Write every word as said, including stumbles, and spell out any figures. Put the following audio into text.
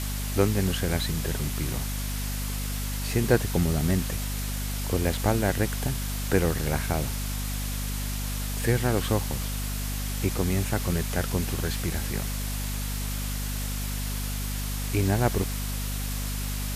donde no serás interrumpido. Siéntate cómodamente, con la espalda recta pero relajada. Cierra los ojos y comienza a conectar con tu respiración. Inhala profundamente.